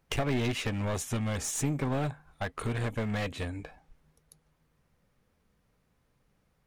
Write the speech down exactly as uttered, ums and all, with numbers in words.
Retaliation was the most singular I could have imagined.